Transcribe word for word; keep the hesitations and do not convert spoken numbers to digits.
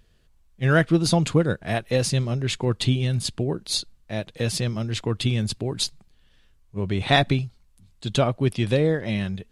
Interact with us on Twitter at SM underscore TN Sports, at SM underscore TN Sports. We'll be happy to talk with you there, and